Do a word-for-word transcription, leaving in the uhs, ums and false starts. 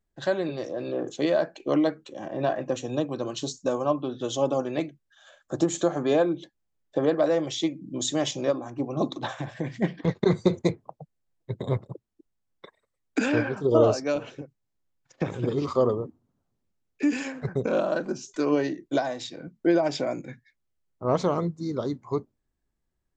تخيل ان ان فريقك يقول لك لا انت مش النجم، ده مانشستر، ده رونالدو، ده صغير، ده هو اللي النجم، فتمشي تروح ريال، فالريال بعدها يمشيك موسمين عشان يلا هنجيب رونالدو ده. خربت اه الغلاسة. جا- ده ايه الخرا ده؟ آه، ده استوي العاشر، ايه العاشر عندك؟ انا عشان عندي لعيب هوت